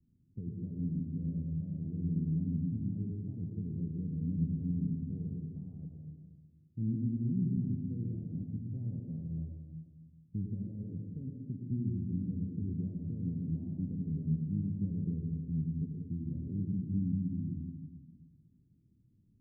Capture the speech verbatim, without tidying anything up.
Chase Element uh, if I had a rating on a one to ten, I would probably put it right there in the middle, somewhere in the four or five. And, and the reason I say that, and I can qualify that, is that I have spent six years as the mayor of the city of Washoe, and I've lobbied for them, you know, quite a bit, made trips to uh, agencies,